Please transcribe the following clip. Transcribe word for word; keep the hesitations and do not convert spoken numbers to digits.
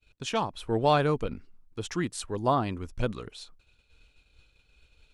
The shops were wide open. The streets were lined with peddlers.